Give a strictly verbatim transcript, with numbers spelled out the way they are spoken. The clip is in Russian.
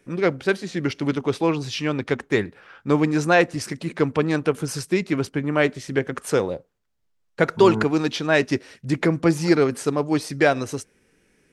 Ну, как, представьте себе, что вы такой сложно сочиненный коктейль, но вы не знаете, из каких компонентов вы состоите, и воспринимаете себя как целое. Как только mm-hmm. вы начинаете декомпозировать самого себя на состояние,